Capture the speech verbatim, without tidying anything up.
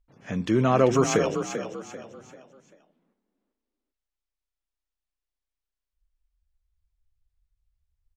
and do not overfill.